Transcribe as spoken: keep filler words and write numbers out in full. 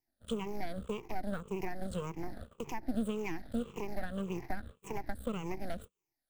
Finalmente è arrivato il grande giorno. I capi disegnati prenderanno vita sulla passerella di Next